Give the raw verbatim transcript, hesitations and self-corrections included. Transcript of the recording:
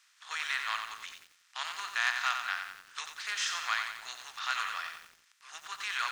হইলে নরপতি। অন্ধ দেখাব না, দুঃখের সময় কভু ভালো লয়। ভূপতি